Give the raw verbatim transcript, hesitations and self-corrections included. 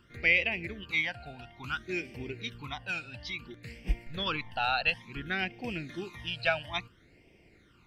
Pera hirung eya konut kuna e guru ikuna e cigu. Norita de rina kunengku ijang